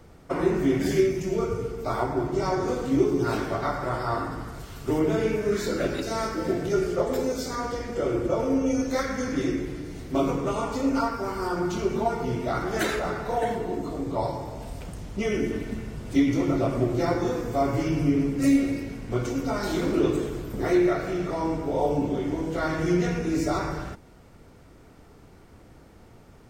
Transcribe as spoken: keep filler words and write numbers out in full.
Đến việc Thiên Chúa tạo một giao ước giữa Ngài và Abraham. Rồi đây ngươi sẽ đánh ra của một dân đông như sao trên trời, đông như các dưới biển. Mà lúc đó chính Abraham chưa có gì cả, ngay cả con cũng không có. Nhưng Thiên Chúa đã lập một giao ước, và vì niềm tin mà chúng ta hiểu được, ngay cả khi con của ông người con trai duy nhất Isaac